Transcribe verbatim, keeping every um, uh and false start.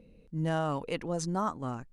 No, it was not luck.